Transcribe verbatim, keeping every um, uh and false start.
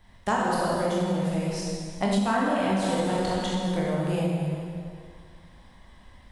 That was what lay in her face, and she finally answered it by touching the girl again.